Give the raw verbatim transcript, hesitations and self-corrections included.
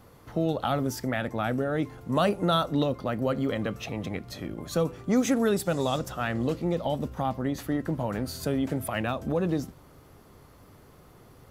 pull out of the schematic library might not look like what you end up changing it to. So you should really spend a lot of time looking at all the properties for your components so you can find out what it is